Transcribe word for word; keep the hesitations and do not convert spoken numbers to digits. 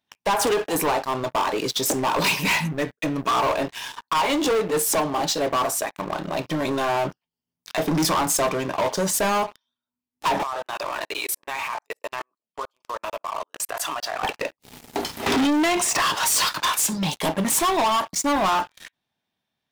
that's what it is like on the body. It's just not like that in the, in the bottle. And I enjoyed this so much that I bought a second one. Like during the, I think these were on sale during the Ulta sale. I bought another one of these, and I have it, and I'm working for another bottle of this. That's how much I liked it. Next up, let's talk about some makeup. And it's not a lot. It's not a lot.